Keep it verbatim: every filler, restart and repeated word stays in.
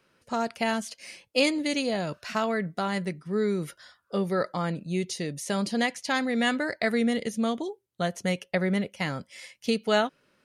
podcast in video, powered by The Groove over on YouTube. So until next time, remember, every minute is mobile. Let's make every minute count. Keep well.